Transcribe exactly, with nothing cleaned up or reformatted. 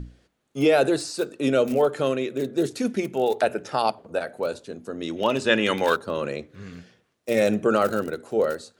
Yeah, there's, you know, Morricone. There, there's two people at the top of that question for me. One is Ennio Morricone, mm. and Bernard Herrmann, of course.